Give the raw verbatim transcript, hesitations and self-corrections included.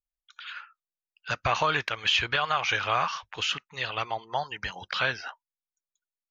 La parole est à Monsieur Bernard Gérard, pour soutenir l'amendement numéro treize.